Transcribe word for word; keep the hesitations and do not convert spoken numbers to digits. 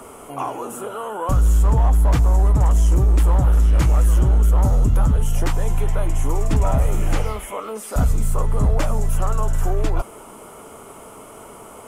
I was in a rush, so I fucked her with my shoes on. Got my shoes on, diamonds trippin', get that drool like. Hit her from the side, she soaking wet, who turn the pool.